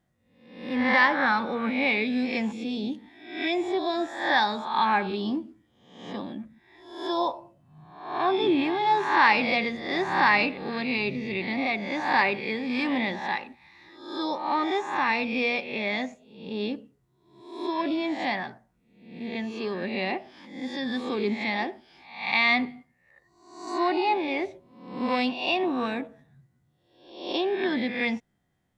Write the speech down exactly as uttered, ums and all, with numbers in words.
In the diagram over here, you can see principal cells are being shown. So on the luminal side, that is this side, over here it is written that this side is luminal side. So on this side there is a sodium channel. You can see over here, this is the sodium channel, and sodium is going inward into the principal.